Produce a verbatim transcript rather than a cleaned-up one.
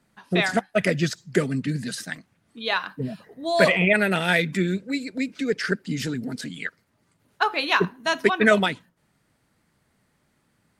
Fair. It's not like I just go and do this thing. Yeah. yeah. Well, but Anne and I do, we, we do a trip usually once a year. Okay. Yeah. That's but, wonderful. You know, my,